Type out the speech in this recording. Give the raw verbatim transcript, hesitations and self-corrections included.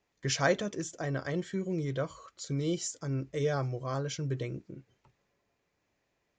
Gescheitert ist eine Einführung jedoch zunächst an eher moralischen Bedenken.